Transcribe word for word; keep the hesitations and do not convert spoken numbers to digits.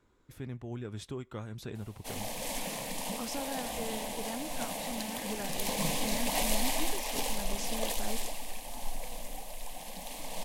finde en bolig, og hvis du ikke gør, jamen, så ender du på gaden. Og så er der øh, et andet krav, som er, eller en anden, en anden, en anden, som jeg vil sige, at der ikke